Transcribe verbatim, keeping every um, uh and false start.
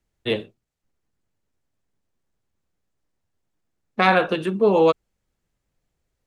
É. Cara, tô de boa.